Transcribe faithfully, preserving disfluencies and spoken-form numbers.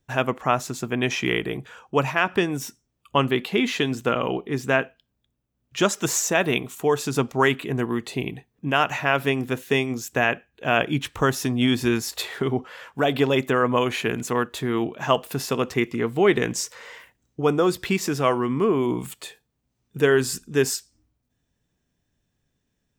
have a process of initiating. What happens on vacations, though, is that just the setting forces a break in the routine. Not having the things that uh, each person uses to regulate their emotions or to help facilitate the avoidance. When those pieces are removed, there's this